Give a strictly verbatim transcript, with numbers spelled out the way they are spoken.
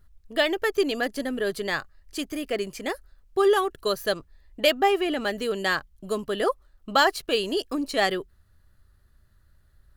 గణపతి నిమజ్జనం రోజున చిత్రీకరించిన పుల్ అవుట్ కోసం డబ్బై వేల మంది ఉన్న గుంపులో బాజ్పేయిని ఉంచారు.